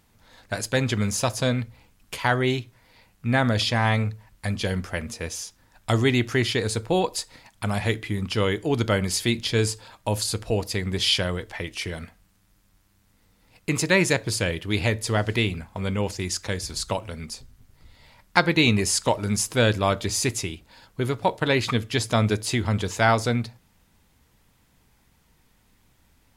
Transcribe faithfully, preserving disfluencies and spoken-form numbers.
That's Benjamin Sutton, Carrie, Nama Shang and Joan Prentice. I really appreciate your support and I hope you enjoy all the bonus features of supporting this show at Patreon. In today's episode, we head to Aberdeen on the northeast coast of Scotland. Aberdeen is Scotland's third largest city, with a population of just under two hundred thousand.